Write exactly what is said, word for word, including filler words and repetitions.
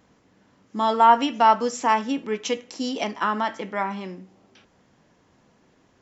Moulavi Babu Sahib, Richard Kee and Ahmad Ibrahim.